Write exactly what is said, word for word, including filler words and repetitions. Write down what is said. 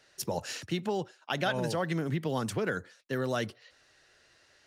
baseball. People, I got oh. into this argument with people on Twitter. They were like,